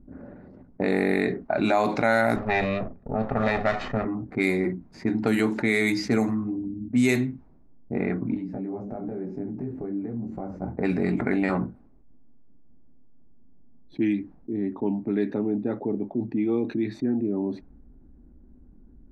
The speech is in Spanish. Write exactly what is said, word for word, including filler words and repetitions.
Eh, la otra, del otro live action que siento yo que hicieron bien eh, y salió bastante decente fue el de Mufasa, el del Rey León. Sí, eh, completamente de acuerdo contigo, Cristian. Digamos,